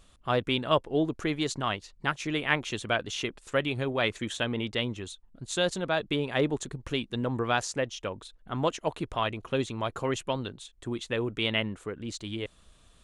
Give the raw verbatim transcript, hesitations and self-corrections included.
I had been up all the previous night, naturally anxious about the ship threading her way through so many dangers, uncertain about being able to complete the number of our sledge dogs, and much occupied in closing my correspondence, to which there would be an end for at least a year.